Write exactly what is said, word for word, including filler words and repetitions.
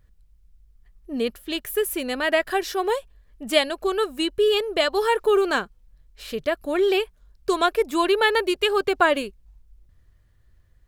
নেটফ্লিক্সে সিনেমা দেখার সময় যেন কোনও ভিপিএন ব্যবহার করো না। সেটা করলে তোমাকে জরিমানা দিতে হতে পারে।